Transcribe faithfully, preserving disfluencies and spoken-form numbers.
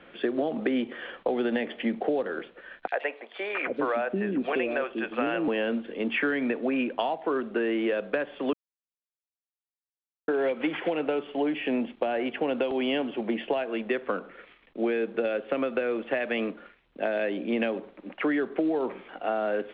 It won't be over the next few quarters. I think the key for us is winning those design wins, ensuring that we offer the uh, best solution of each one of those solutions by each one of the O E Ms will be slightly different, with uh, some of those having, uh, you know, three or four uh,